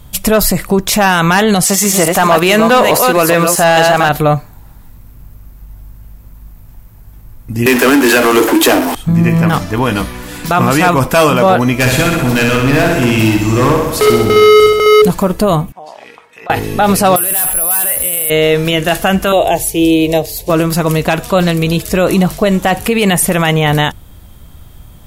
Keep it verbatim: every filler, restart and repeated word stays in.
Se escucha mal, no sé si se está moviendo o si volvemos a llamarlo. Directamente ya no lo escuchamos. Directamente, no. Bueno, Vamos nos había costado la vol- comunicación una enormidad y duró. Nos cortó. Bueno, vamos a volver a probar. Eh, mientras tanto, así nos volvemos a comunicar con el ministro y nos cuenta qué viene a hacer mañana.